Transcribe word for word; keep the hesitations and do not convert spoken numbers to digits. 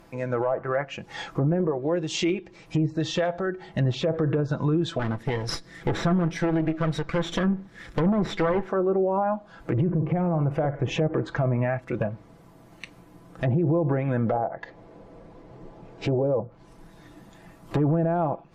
in the right direction. Remember, we're the sheep, He's the shepherd, and the shepherd doesn't lose one of His. If someone truly becomes a Christian, they may stray for a little while, but you can count on the fact the shepherd's coming after them. And He will bring them back. He will. They went out